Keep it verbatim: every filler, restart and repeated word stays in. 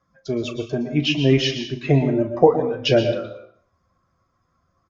Actors within each nation became an important agenda.